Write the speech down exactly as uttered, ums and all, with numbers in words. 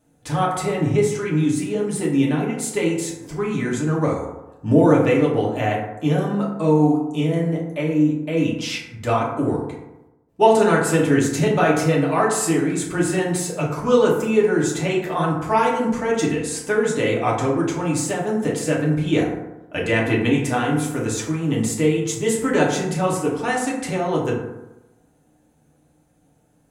Top ten History Museums in the United States three years in a row. More available at M O N A H dot org. Walton Art Center's ten by ten Art Series presents Aquila Theater's take on Pride and Prejudice, Thursday, October twenty-seventh at seven p m Adapted many times for the screen and stage, this production tells the classic tale of the